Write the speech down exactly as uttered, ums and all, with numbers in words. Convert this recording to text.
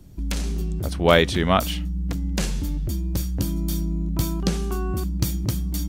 That's way too much.